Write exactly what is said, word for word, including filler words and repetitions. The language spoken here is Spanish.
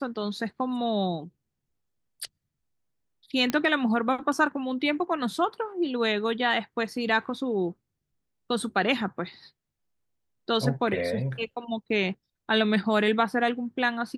esto, entonces como siento que a lo mejor va a pasar como un tiempo con nosotros y luego ya después se irá con su, con su pareja, pues. Entonces Ok. por eso es que como que a lo mejor él va a hacer algún plan así